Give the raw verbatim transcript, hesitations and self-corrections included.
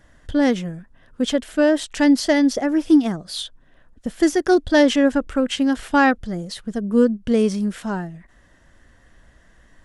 Pleasure, which at first transcends everything else. The physical pleasure of approaching a fireplace with a good blazing fire.